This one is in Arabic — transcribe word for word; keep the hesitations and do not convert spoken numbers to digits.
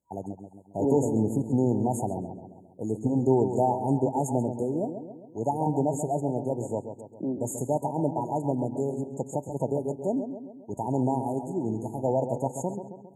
على دي. هتوصل ان في اثنين مثلا الاثنين دول ده عنده ازمه ماديه وده عنده نفس الازمه الماديه بالظبط، بس ده اتعامل مع الازمه الماديه دي بشكل طبيعي جدا وتعامل معاها عادي، وان دي حاجه وارده تحصل،